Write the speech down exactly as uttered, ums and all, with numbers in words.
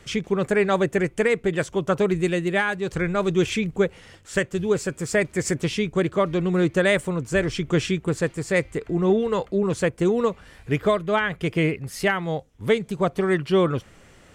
cinque uno tre nove tre tre per gli ascoltatori di Lady Radio, tre nove due cinque sette due sette sette sette cinque, ricordo il numero di telefono zero cinque cinque sette sette uno uno uno sette uno, ricordo anche che siamo ventiquattro ore al giorno